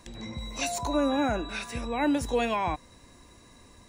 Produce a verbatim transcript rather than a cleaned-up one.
What's going on? The alarm is going off.